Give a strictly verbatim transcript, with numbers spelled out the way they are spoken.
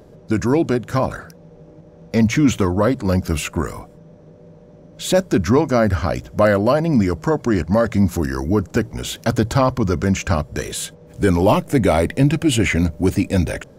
the drill bit collar, and choose the right length of screw. Set the drill guide height by aligning the appropriate marking for your wood thickness at the top of the benchtop base. Then lock the guide into position with the index.